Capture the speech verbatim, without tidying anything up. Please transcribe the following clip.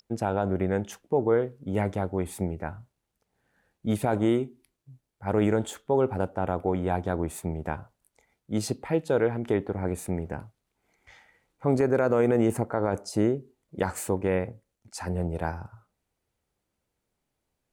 자가 누리는 축복을 이야기하고 있습니다. 이삭이 바로 이런 축복을 받았다라고 이야기하고 있습니다. 이십팔 절을 함께 읽도록 하겠습니다. 형제들아 너희는 이삭과 같이 약속의 자녀니라.